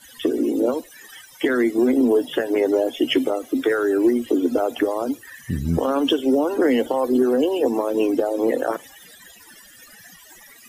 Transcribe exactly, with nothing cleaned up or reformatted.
to email. Gary Greenwood sent me a message about the barrier reef is about gone. Mm-hmm. Well, I'm just wondering if all the uranium mining down here,